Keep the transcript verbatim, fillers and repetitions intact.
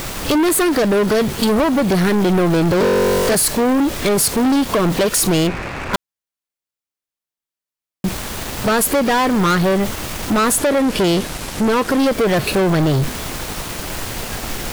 इन सां गॾोगॾु इहो बि ध्यानु ॾिनो वेंदो त स्कूल ऐं स्कूली कॉम्प्लेक्स में वास्तेदार माहिर मास्तरनि खे नौकरीअ ते रखियो वञे।